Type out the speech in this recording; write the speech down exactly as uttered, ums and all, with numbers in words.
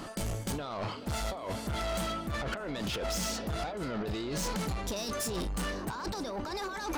No. Oh. Our cartman ships. I remember these. ケチ。後でお金払うから